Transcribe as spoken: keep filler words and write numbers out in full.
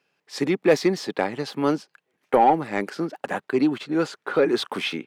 Sleepless ان سٹایلس منٛز Tom ہینک سٕنز اداکٲری وٕچھنۍ ٲس خٲلص خوشی۔